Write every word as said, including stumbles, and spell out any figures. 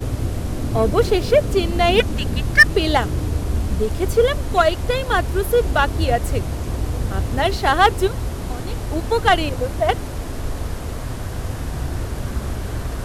অবশেষে চেন্নাইয়ের টিকিটটা পেলাম। দেখেছিলাম কয়েকটাই মাত্র সিট বাকি আছে। আপনার সাহায্য অনেক উপকারী এলো স্যার।